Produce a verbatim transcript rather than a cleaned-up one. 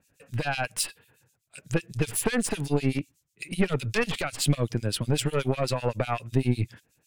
that the, defensively, you know, the bench got smoked in this one. This really was all about the